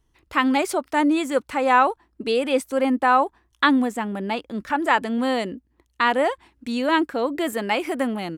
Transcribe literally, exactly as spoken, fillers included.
थांनाय सप्तानि जोबथायाव बे रेस्टुरेन्टाव आं मोजां मोन्नाय ओंखाम जादोंमोन आरो बियो आंखौ गोजोन्नाय होदोंमोन।